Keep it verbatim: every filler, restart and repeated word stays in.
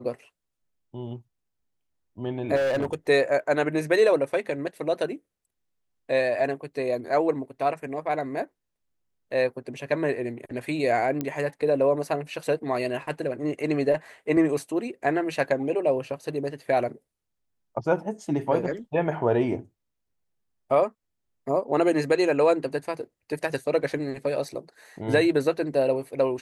حجر. مم. من ال آه انا من كنت آه انا بالنسبه لي لو لافاي كان مات في اللقطه دي، آه انا كنت يعني اول ما كنت اعرف ان هو فعلا مات، آه كنت مش هكمل الانمي. انا في عندي حاجات كده اللي هو مثلا في شخصيات معينه حتى لو الانمي ده انمي اسطوري انا مش هكمله لو الشخصيه دي ماتت فعلا. اصل تحس ان فايده فاهم. شخصيه محوريه. اه اه وانا بالنسبه لي اللي هو انت بتدفع تفتح تتفرج عشان النفايه اصلا. مم. زي بالظبط انت لو لو